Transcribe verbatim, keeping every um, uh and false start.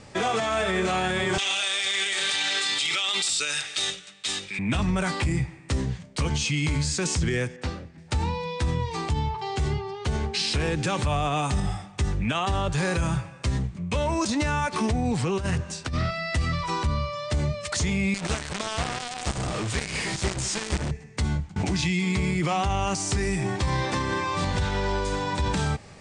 Dívám se na mraky, točí se svět. Šedavá nádhera bouřňáků vlet. V křídlech má vichřici, užívá si